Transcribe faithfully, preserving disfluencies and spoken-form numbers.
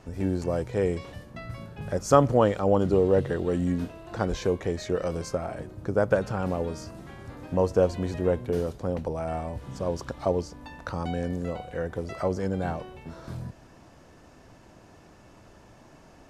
He was like, hey, at some point I want to do a record where you kind of showcase your other side. Because at that time I was Mos Def's music director, I was playing with Bilal, so I was, I was Common, you know, Erica, I was in and out.